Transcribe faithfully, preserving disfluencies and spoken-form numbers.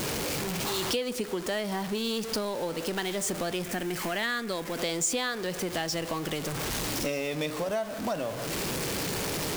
¿Y qué dificultades has visto o de qué manera se podría estar mejorando o potenciando este taller concreto? Eh, mejorar, bueno,